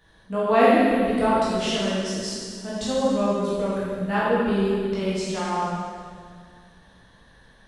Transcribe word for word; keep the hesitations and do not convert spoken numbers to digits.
No wagon could be got to the Shillingses until the road was broken, and that would be a day's job.